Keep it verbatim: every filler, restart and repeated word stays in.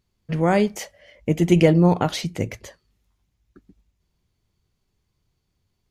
Wright était également architecte.